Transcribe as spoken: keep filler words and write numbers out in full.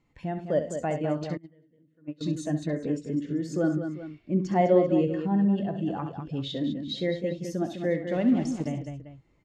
pamphlets by the Alternative Information Center based in Jerusalem entitled The Economy of the Occupation. Shir, thank you so much for joining us today.